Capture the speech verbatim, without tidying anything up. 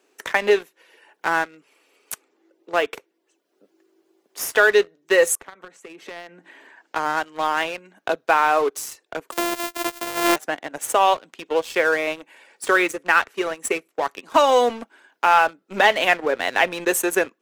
kind of um, like started this conversation online about of harassment and assault, and people sharing stories of not feeling safe walking home, um, men and women. I mean, this isn't